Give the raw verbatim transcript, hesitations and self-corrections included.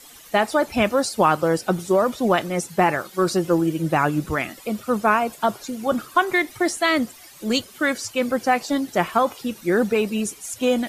That's why Pampers Swaddlers absorbs wetness better versus the leading value brand and provides up to one hundred percent leak-proof skin protection to help keep your baby's skin